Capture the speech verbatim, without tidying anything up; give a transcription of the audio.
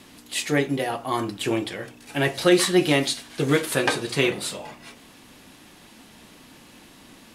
straightened out on the jointer, and I place it against the rip fence of the table saw.